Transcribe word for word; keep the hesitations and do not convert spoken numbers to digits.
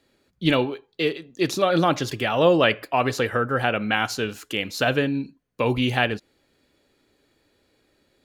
you know, it, it's not it's not just Gallo. Like, obviously, Herder had a massive game seven. Bogey had his